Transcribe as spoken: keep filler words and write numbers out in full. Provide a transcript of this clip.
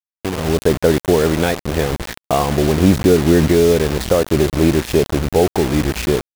You know, we'll take thirty-four every night from him. Um, but when he's good, we're good, and it starts with his leadership, his vocal leadership.